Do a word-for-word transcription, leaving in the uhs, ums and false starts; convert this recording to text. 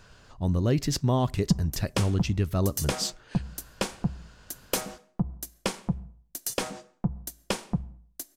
on the latest market and technology developments.